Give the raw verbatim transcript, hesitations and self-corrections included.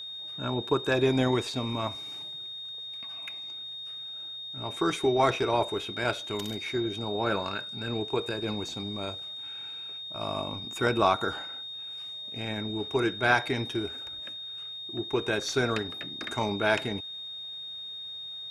Now we'll put that in there with some, uh, now first we'll wash it off with some acetone, make sure there's no oil on it, and then we'll put that in with some uh, uh, thread locker, and we'll put it back into, we'll put that centering cone back in.